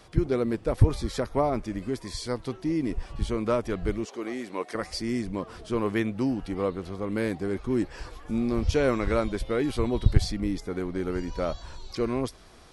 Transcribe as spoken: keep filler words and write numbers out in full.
Più della metà, forse chissà quanti di questi sessantottini si sono dati al berlusconismo, al craxismo, sono venduti proprio totalmente, per cui non c'è una grande speranza. Io sono molto pessimista, devo dire la verità. Cioè,